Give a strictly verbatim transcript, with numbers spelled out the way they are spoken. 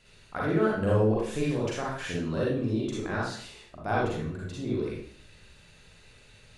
I do not know what fatal attraction led me to ask about him continually.